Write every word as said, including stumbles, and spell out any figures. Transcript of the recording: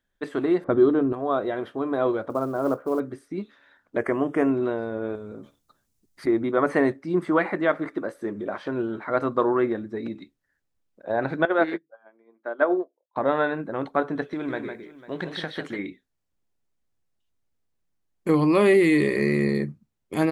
بيسوا ليه؟ فبيقولوا ان هو يعني مش مهم قوي، طبعا ان اغلب شغلك بالسي، لكن ممكن آه، في بيبقى مثلا التيم في واحد يعرف يكتب اسمبل عشان الحاجات الضروريه اللي زي دي. آه، انا في دماغي بقى فكره، يعني انت لو قررنا ان انت لو انت قررت انت تسيب المجال ممكن تشفت ليه؟ والله،